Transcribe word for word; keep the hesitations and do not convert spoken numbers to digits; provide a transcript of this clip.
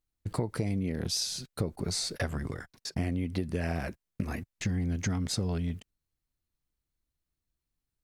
the cocaine years, coke was everywhere. And you did that, like during the drum solo, you